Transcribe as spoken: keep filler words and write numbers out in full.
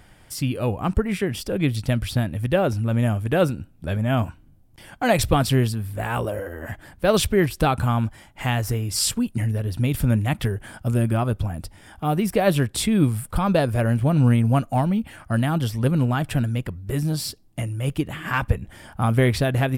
C O. I'm pretty sure it still gives you ten percent. If it does, let me know. If it doesn't, let me know. Our next sponsor is Valor. Valor Spirits dot com has a sweetener that is made from the nectar of the agave plant. Uh, these guys are two combat veterans, one Marine, one Army, are now just living a life trying to make a business and make it happen. I'm very excited to have these